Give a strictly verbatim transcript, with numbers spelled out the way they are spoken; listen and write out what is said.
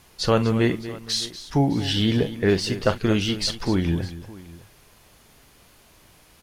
sera nommé Xpujil et le site archéologique Xpuhil.